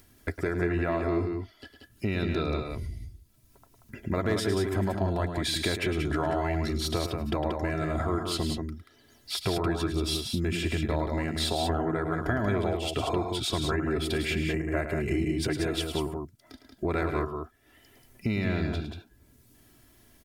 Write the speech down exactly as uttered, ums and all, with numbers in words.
like there, maybe Yahoo. And, uh, but I basically come up on like these sketches and drawings and stuff of Dogman, and I heard some stories of this Michigan Dogman song or whatever, and apparently it was all just a hoax of some radio station made back in the eighties, I guess, for whatever. And